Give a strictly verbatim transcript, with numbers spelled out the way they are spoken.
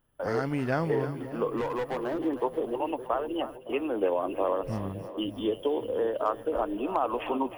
Ah, mira, eh, lo, lo, lo pones y entonces uno no sabe ni a quién le levanta, ¿verdad? Uh-huh. y, y esto eh, hace, anima a los conductores